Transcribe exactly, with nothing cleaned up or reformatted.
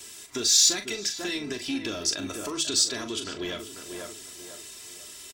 The second thing that he does, and the first establishment we have